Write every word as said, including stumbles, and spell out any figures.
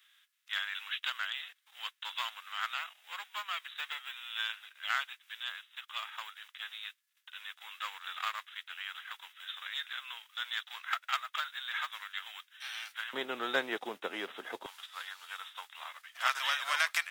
يعني المجتمعي والتضامن معنا، وربما بسبب إعادة بناء الثقة حول إمكانية أن يكون دور للعرب في تغيير الحكم في إسرائيل، لأنه لن يكون على الأقل اللي حضروا اليهود فاهمين أنه لن يكون تغيير في الحكم بإسرائيل من غير الصوت العربي. هذا ولكن